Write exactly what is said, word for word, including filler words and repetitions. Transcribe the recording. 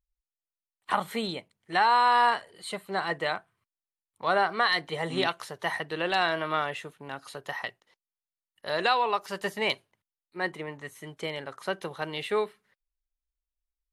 حرفيا لا شفنا أداء ولا ما أدري هل هي أقصى أحد ولا لا. أنا ما أشوف إنها أقصى أحد. أه لا والله أقصى اثنين، ما أدري من ذا الثنتين اللي قصتهم. خلني أشوف.